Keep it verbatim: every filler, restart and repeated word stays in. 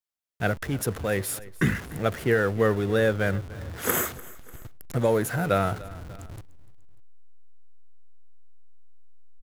at a pizza place up here where we live, and I've always had a